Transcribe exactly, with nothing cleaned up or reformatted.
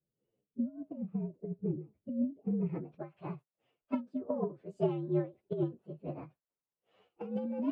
You can have with me here in the Hamid Podcast. Thank you all for sharing your experiences with us. And then the